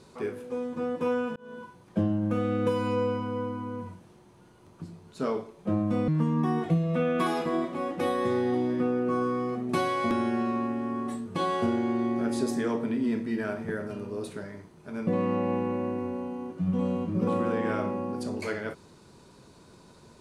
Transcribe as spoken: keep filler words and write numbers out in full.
So that's just the open E and B down here, and then the low string, and then it's really um, it's almost like an F.